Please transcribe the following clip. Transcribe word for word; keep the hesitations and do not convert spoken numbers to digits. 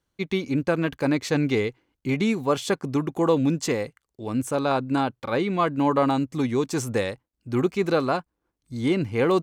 T internet ಕನೆಕ್ಷನ್ಗೆ ಇಡೀ ವರ್ಷಕ್ ದುಡ್ಡ್ ಕೊಡೋ ಮುಂಚೆ ಒಂದ್ಸಲ ಅದ್ನ ಟ್ರೈ ಮಾಡ್ ನೋಡಣ ಅಂತ್ಲೂ ಯೋಚಿಸ್ದೇ ದುಡುಕಿದ್ರಲ, ಏನ್ ಹೇಳೋದ್.